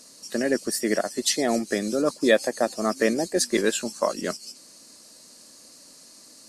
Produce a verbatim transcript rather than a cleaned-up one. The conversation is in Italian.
Per ottenere questi grafici è un pendolo a cui è attaccata una penna che scrive su un foglio.